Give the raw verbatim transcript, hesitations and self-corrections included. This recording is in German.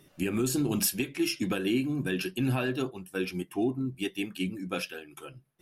Wir müssen uns wirklich überlegen, welche Inhalte und welche Methoden wir dem gegenüberstellen können.